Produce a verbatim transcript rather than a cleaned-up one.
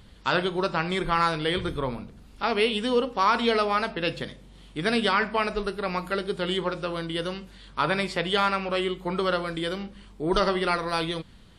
அதற்கு கூட தண்ணீர் காணாத நிலையில் இருக்கிறோம் உண்டு. ஆகவே இது ஒரு பாரிய அளவான பிரச்சனை. இதனை யாழ்ப்பாணத்தில் இருக்கிற மக்களுக்கு தெளிவுபடுத்த வேண்டியதும் அதனை சரியான முறையில் கொண்டு வர வேண்டியதும் ஊடகவியலாளர்களாகிய